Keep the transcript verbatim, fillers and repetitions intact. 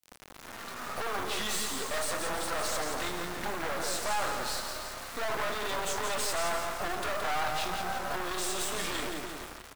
Como disse, essa demonstração tem duas fases, e agora iremos começar outra parte com esse sujeito.